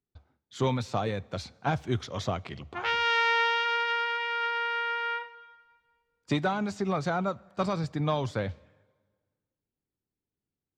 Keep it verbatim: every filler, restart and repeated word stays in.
Suomessa ajettaisiin F yksi -osakilpailu. Siitä aina silloin, se aina tasaisesti nousee.